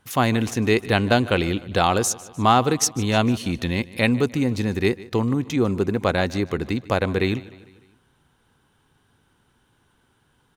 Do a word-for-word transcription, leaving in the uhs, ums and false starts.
ഫൈനൽസിന്റെ രണ്ടാം കളിയിൽ Dallas Mavericks Miami ഹീറ്റിനെ എൺപത്തിയഞ്ചിനെതിരെ തൊണ്ണൂറ്റിയൊമ്പതിന് പരാജയപ്പെടുത്തി പരമ്പരയിൽ